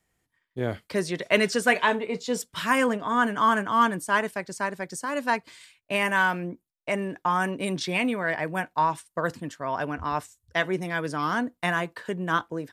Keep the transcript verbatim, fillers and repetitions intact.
Yeah. Cause you're, and it's just like, I'm, it's just piling on and on and on and side effect to side effect to side effect. And, um, and on, in January, I went off birth control. I went off everything I was on and I could not believe